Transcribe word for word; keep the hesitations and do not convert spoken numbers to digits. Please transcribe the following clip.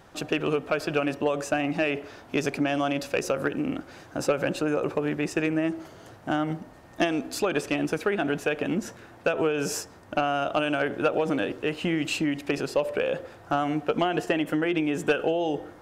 To people who have posted on his blog saying, hey, here's a command line interface I've written, and so eventually that would probably be sitting there. Um, and slow to scan, so three hundred seconds, that was, uh, I don't know, that wasn't a, a huge, huge piece of software. Um, but my understanding from reading is that all